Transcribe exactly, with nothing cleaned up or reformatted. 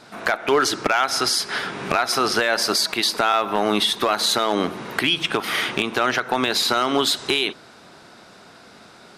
quatorze praças, praças essas que estavam em situação crítica, então já começamos e